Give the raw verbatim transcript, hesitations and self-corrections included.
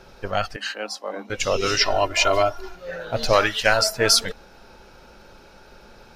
که وقتی خرس وارد چادر شما بشود و تاریک است حس می‌کنید.